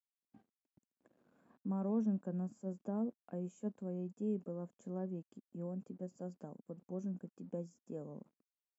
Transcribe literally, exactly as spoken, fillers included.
Мороженко нас создал, а еще твоя идея была в человеке, и он тебя создал. Вот Боженька тебя сделала.